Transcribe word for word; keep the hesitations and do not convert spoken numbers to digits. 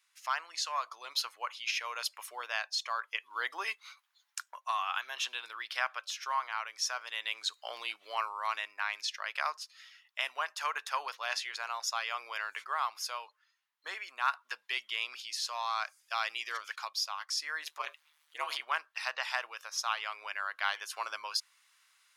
finally saw a glimpse of what he showed us before that start at Wrigley. Uh, I mentioned it in the recap, but strong outing, seven innings, only one run and nine strikeouts, and went toe-to-toe with last year's N L Cy Young winner DeGrom. So maybe not the big game he saw uh, in either of the Cubs-Sox series, but you know, he went head-to-head with a Cy Young winner, a guy that's one of the most